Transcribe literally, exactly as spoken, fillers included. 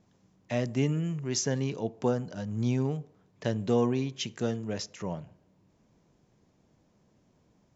Aydin recently opened a new Tandoori Chicken Restaurant